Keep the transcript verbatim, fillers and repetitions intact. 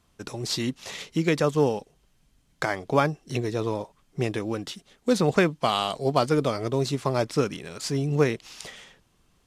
的东西，一个叫做感官，一个叫做面对问题。为什么会把我把这个两个东西放在这里呢？是因为